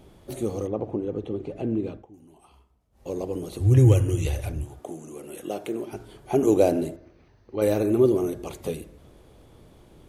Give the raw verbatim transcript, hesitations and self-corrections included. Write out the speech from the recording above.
kii hore laba kun iyo laba iyo toban amniga ku nooc oo laba nooc wali waa noo yahay amnigu ku wali waa noo laakiin waxaan waxaan ogaanay way aragnimadu aan bartay